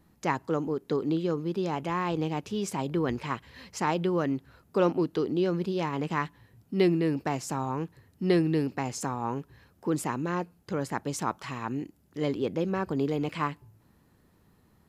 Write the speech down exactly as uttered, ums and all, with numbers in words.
จากกรมอุตุนิยมวิทยาได้นะคะที่สายด่วนค่ะสายด่วนกรมอุตุนิยมวิทยานะคะหนึ่งหนึ่งแปดสองหนึ่งหนึ่งแปดสองคุณสามารถโทรศัพท์ไปสอบถามรายละเอียดได้มากกว่านี้เลยนะคะ